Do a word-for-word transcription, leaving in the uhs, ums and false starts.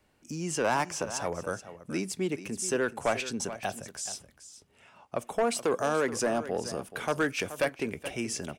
Ease of access, however, leads me to consider questions of ethics. Of course, there are examples of coverage affecting a case in a